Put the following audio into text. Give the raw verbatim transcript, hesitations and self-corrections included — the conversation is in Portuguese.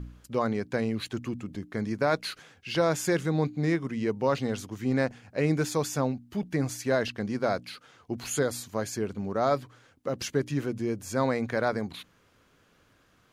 Macedónia têm o estatuto de candidatos, já a Sérvia-Montenegro e a Bósnia-Herzegovina ainda só são potenciais candidatos. O processo vai ser demorado, a perspectiva de adesão é encarada em Bruxelas.